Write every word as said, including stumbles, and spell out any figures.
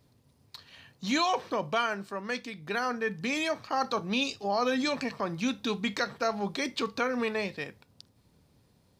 You also banned from making grounded videos out of me or other users on YouTube because that will get you terminated.